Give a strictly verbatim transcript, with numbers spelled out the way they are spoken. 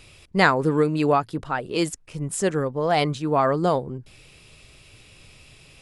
Now, the room you occupy is considerable and you are alone.